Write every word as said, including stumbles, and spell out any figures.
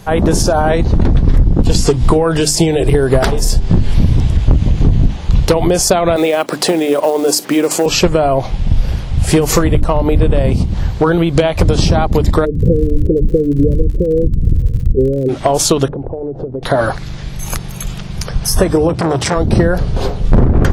Side to side, just a gorgeous unit here, guys. Don't miss out on the opportunity to own this beautiful Chevelle. Feel free to call me today. We're going to be back at the shop with Greg Perry. He's going to show you the other cars and also the components of the car. Let's take a look in the trunk here.